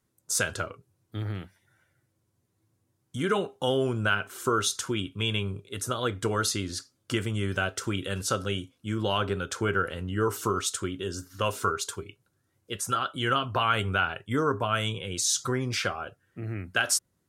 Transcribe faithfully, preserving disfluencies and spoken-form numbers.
sent out. Mm-hmm. You don't own that first tweet, meaning it's not like Dorsey's giving you that tweet and suddenly you log into Twitter and your first tweet is the first tweet. It's not, you're not buying that. You're buying a screenshot mm-hmm. that's